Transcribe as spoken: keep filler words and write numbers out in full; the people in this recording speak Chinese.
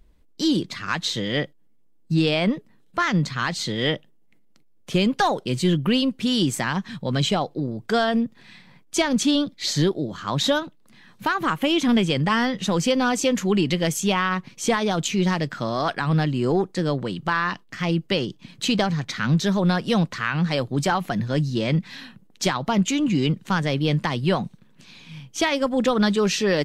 一茶匙，盐半茶匙，甜豆也就是 green peas 啊，我们需要五根，酱青十五毫升。方法非常的简单，首先呢，先处理这个虾，虾要去它的壳，然后呢留这个尾巴开背，去掉它肠之后呢，用糖还有胡椒粉和盐搅拌均匀，放在一边待用。下一个步骤呢，就是